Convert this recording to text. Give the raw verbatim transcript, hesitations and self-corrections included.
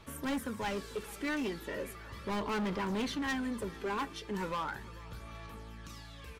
slice-of-life experiences while on the Dalmatian islands of Brač and Hvar.